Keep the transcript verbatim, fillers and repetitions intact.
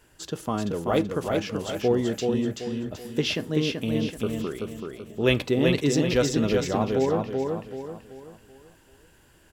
to find the right professionals for your team efficiently and for free. LinkedIn isn't just another job board.